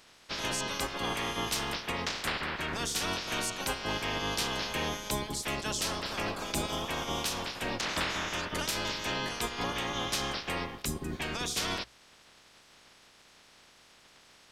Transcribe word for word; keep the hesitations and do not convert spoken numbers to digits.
The show must go on, so just rock on, come on, come on, come on. The show